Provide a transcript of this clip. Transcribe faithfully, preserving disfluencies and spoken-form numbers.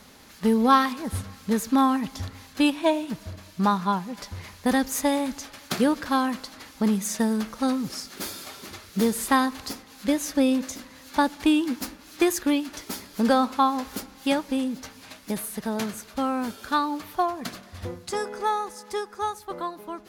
Be wise, be smart, behave, my heart, that upset your cart when he's so close. Be soft, be sweet, but be discreet, and go off your feet. It's too close for comfort, too close, too close for comfort.